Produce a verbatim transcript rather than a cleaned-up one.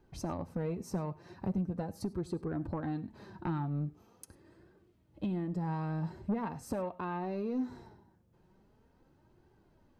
yourself, right? So I think that that's super, super important. Um, and uh, yeah, so I,